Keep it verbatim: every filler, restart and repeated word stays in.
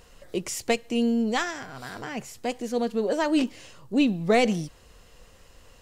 expecting, nah, nah, I'm not expecting so much, but it's like we, we ready.